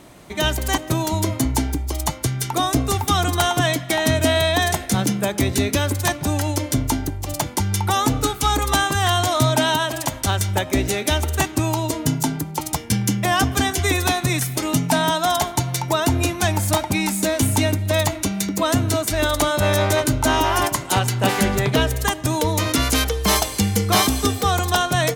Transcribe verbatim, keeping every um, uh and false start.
Llegaste tú con tu forma de querer, hasta que llegaste tú con tu forma de adorar, hasta que llegaste tú. He aprendido, he disfrutado cuán inmenso aquí se siente cuando se ama de verdad, hasta que llegaste tú.